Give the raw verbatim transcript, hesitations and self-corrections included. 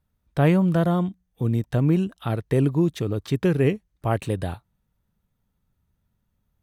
ᱛᱟᱭᱚᱢ ᱫᱟᱨᱟᱢ ᱩᱱᱤ ᱛᱟᱢᱤᱞ ᱟᱨ ᱛᱮᱞᱮᱜᱩ ᱪᱚᱞᱚᱛ ᱪᱤᱛᱟᱹᱨ ᱨᱮᱭ ᱯᱟᱴᱷ ᱞᱮᱫᱟ ᱾